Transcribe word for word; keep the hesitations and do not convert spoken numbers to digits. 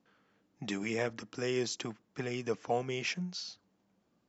Do we have the players to play the formations?